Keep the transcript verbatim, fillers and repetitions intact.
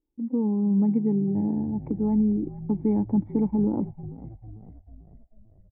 برضه ماجد الكدواني فظيع، تمثيله حلو أوي.